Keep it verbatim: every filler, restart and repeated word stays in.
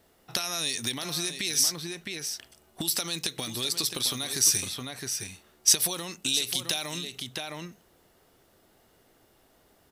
atada de, de manos y de pies, de manos y de pies justamente cuando justamente estos personajes, cuando estos se, personajes se, se fueron, se le, fueron quitaron, le quitaron